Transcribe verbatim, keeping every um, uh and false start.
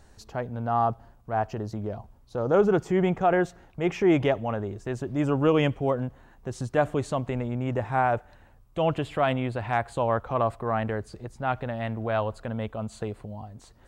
Just tighten the knob, ratchet as you go. So those are the tubing cutters. Make sure you get one of these. These are, these are really important. This is definitely something that you need to have. Don't just try and use a hacksaw or a cutoff grinder. It's, it's not going to end well. It's going to make unsafe lines.